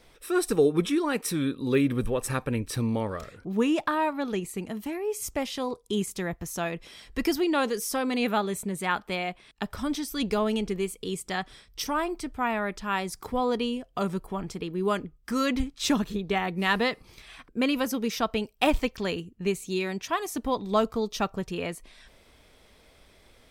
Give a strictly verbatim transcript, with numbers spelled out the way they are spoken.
First of all, would you like to lead with what's happening tomorrow? We are releasing a very special Easter episode because we know that so many of our listeners out there are consciously going into this Easter trying to prioritize quality over quantity. We want good chocky dag nabbit. Many of us will be shopping ethically this year and trying to support local chocolatiers.